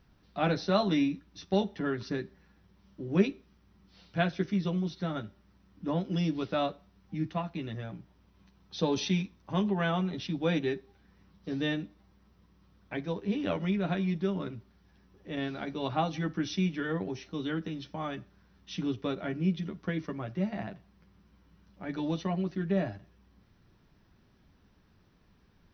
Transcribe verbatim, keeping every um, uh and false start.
Araceli spoke to her and said, wait, Pastor Fee's almost done. Don't leave without you talking to him. So she hung around and she waited. And then I go, hey, Arita, how you doing? And I go, how's your procedure? Well, she goes, everything's fine. She goes, but I need you to pray for my dad. I go, what's wrong with your dad?